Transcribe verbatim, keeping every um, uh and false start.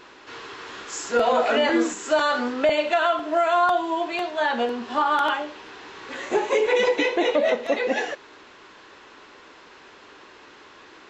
So in Sun Makeup Grove, your lemon pie.